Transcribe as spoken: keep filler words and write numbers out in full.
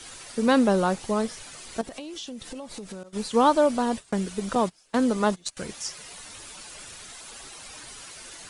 Remember, likewise, that the ancient philosopher was rather a bad friend of the gods and the magistrates.